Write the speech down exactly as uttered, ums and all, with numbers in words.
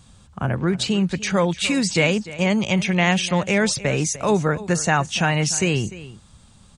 on a routine patrol Tuesday in international airspace over the South China Sea.